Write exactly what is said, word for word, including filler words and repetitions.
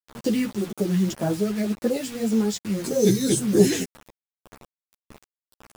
triplo quando a gente casou, eu ganhava três vezes mais que isso. Que isso, bicho?